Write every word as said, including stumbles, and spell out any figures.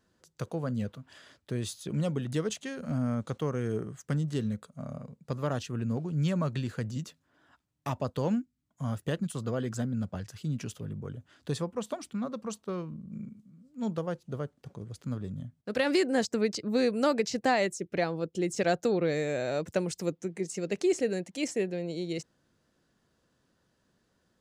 Такого нету. То есть у меня были девочки, которые в понедельник подворачивали ногу, не могли ходить, а потом в пятницу сдавали экзамен на пальцах и не чувствовали боли. То есть вопрос в том, что надо просто ну, давать, давать такое восстановление. Ну, прям видно, что вы, вы много читаете прям вот литературы, потому что вот, говорите, вот такие исследования, такие исследования и есть.